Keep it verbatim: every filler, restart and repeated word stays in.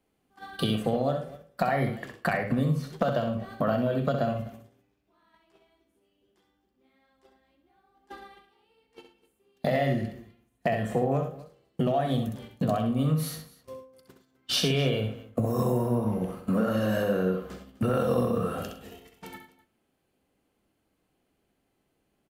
K for kite. Kite means पतंग, उड़ाने वाली पतंग. L. L for loin. Loin means share. Oh, whoa, whoa.